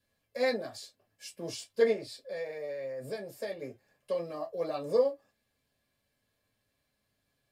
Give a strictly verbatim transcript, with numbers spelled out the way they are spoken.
Ένας στους τρεις ε, δεν θέλει τον Ολλανδό.